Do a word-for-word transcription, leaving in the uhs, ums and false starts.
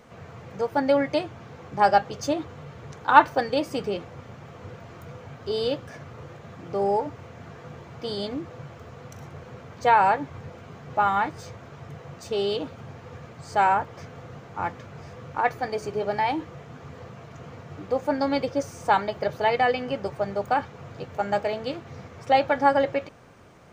दो फंदे उल्टे, धागा पीछे, आठ फंदे सीधे, एक दो तीन चार पाँच छः सात आठ, आठ फंदे सीधे बनाए। दो फंदों में देखिए सामने की तरफ सिलाई डालेंगे, दो फंदों का एक फंदा करेंगे, सिलाई पर धागा लपेटे,